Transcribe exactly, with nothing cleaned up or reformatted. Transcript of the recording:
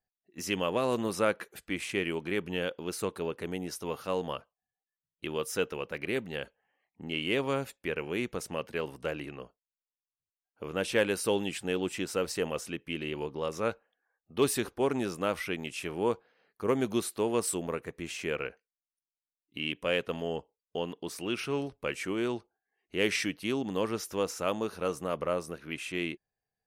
Зимовал Нузак в пещере у гребня высокого каменистого холма. И вот с этого-то гребня Неева впервые посмотрел в долину. Вначале солнечные лучи совсем ослепили его глаза, до сих пор не знавшие ничего, кроме густого сумрака пещеры. И поэтому он услышал, почуял и ощутил множество самых разнообразных вещей,